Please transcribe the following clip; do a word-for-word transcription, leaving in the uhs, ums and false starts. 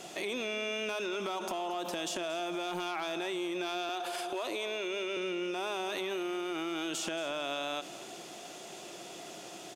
إن البقرة شابه علينا وإنا إن شاء